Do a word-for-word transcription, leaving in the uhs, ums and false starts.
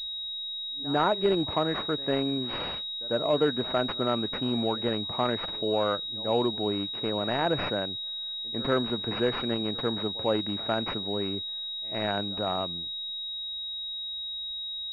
not getting punished for things that other defensemen on the team were getting punished for, notably Calen Addison, in terms of positioning, in terms of play defensively, and um,